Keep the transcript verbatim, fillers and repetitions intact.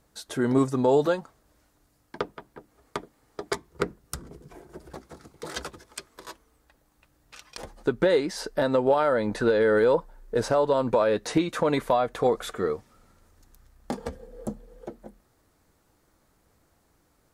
So to remove the molding, the base and the wiring to the aerial is held on by a T twenty-five torque screw.